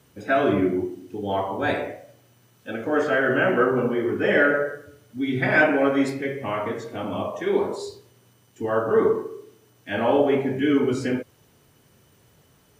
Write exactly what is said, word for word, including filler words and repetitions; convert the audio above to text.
tell you to walk away. And of course, I remember when we were there, we had one of these pickpockets come up to us, to our group. And all we could do was simply